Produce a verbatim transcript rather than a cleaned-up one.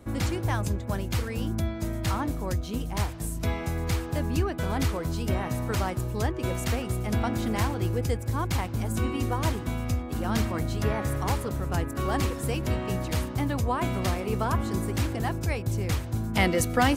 The two thousand twenty-three Encore G X. The Buick Encore G X provides plenty of space and functionality with its compact S U V body. The Encore G X also provides plenty of safety features and a wide variety of options that you can upgrade to, and is priced